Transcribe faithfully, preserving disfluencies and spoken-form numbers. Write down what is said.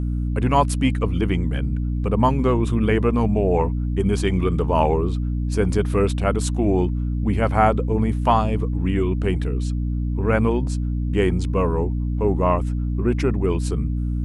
I do not speak of living men, but among those who labor no more in this England of ours, since it first had a school, we have had only five real painters: Reynolds, Gainsborough, Hogarth, Richard Wilson,